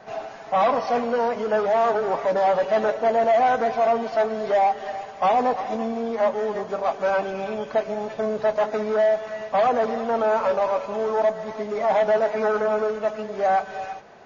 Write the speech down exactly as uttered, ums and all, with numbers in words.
فأرسلنا إليها روحنا فتمثل لها بشرا سويا قالت إني أعوذ بالرحمن منك إن كنت تقيا قال إنما أنا رسول ربك لأهب لك غلاما زكيا